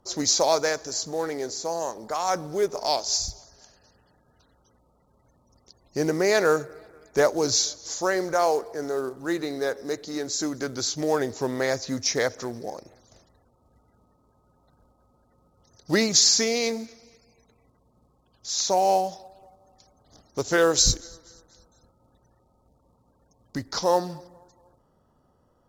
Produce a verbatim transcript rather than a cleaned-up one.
We saw that this morning in song. God with us. In a manner that was framed out in the reading that Mickey and Sue did this morning from Matthew chapter one. We've seen Saul the Pharisee become